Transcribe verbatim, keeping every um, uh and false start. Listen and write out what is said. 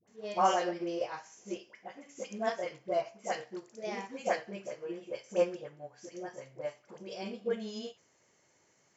While I was there, I was sick. I think sickness and death. These are the two. Yeah. These, these are the things that really that scare me the most. Sickness and death. Could be anybody.